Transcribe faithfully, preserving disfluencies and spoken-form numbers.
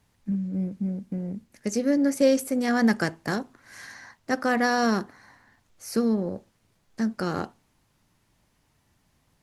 うんうんうんうん。自分の性質に合わなかった。だから、そう、なんか、